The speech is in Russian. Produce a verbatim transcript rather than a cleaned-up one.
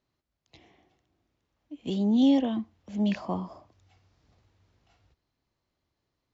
венера в мехах